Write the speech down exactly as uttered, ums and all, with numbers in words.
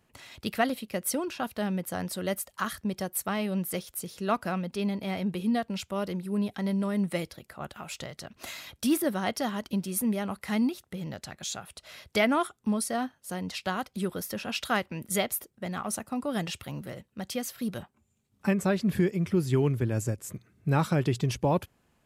Die Qualifikation schaffte er mit seinen zuletzt acht Meter zweiundsechzig locker, mit denen er im Behindertensport im Juni einen neuen Weltrekord aufstellte. Diese Weite hat in diesem Jahr noch kein Nichtbehinderter geschafft. Dennoch muss er seinen Start juristisch erstreiten, selbst wenn er außer Konkurrenz springen will. Matthias Friebe. Ein Zeichen für Inklusion will er setzen. Nachhaltig den Sport